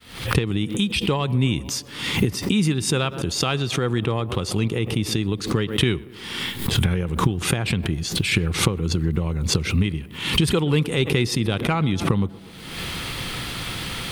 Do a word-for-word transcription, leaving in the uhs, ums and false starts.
activity each dog needs. It's easy to set up. There's sizes for every dog, plus Link A K C looks great too. So now you have a cool fashion piece to share photos of your dog on social media. Just go to link A K C dot com, use promo